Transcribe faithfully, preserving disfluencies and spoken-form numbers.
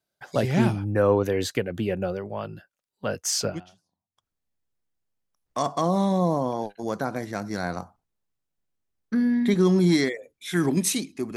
Like, yeah. you know there's going to be another one. Let's... Uh...哦哦，我大概想起来了，嗯，这个东西是容器，对不对？